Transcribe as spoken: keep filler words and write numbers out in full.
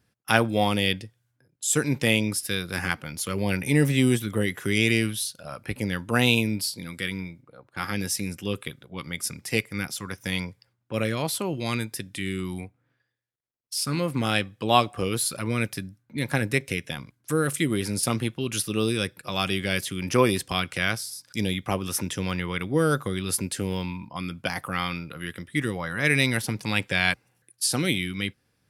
I wanted certain things to, to happen. So I wanted interviews with great creatives, uh, picking their brains, you know, getting a behind the scenes look at what makes them tick and that sort of thing. But I also wanted to do some of my blog posts. I wanted to, you know, kind of dictate them for a few reasons. Some people just literally, like a lot of you guys who enjoy these podcasts, you know, you probably listen to them on your way to work, or you listen to them on the background of your computer while you're editing or something like that. Some of you may